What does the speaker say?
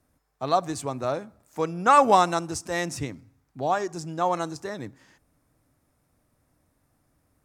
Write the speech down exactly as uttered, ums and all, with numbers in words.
I love this one though. For no one understands him. Why does no one understand him?